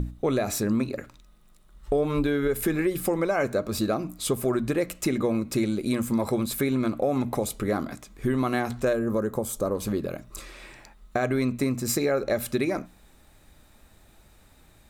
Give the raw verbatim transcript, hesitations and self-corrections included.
och läser mer. Om du fyller i formuläret där på sidan så får du direkt tillgång till informationsfilmen om kostprogrammet. Hur man äter, vad det kostar och så vidare. Är du inte intresserad efter det